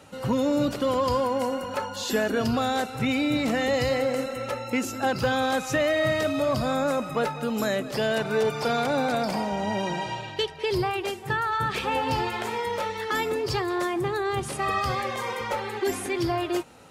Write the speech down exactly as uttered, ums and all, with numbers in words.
देखूं तो शर्माती है, इस अदा से मोहब्बत मैं करता हूँ। एक लड़का है अनजाना सा, उस लड़के